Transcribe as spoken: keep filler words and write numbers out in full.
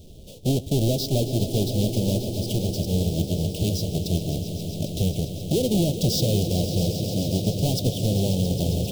We appear less likely to face major life disturbances later within the case of the taker. What do we have to say about the, the, the prospects for environmental damage?